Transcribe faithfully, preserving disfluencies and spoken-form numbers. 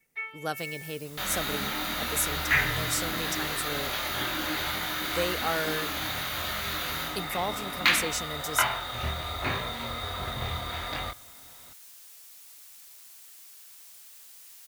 loving and hating somebody at the same time. There's so many times where they are involved in conversation and just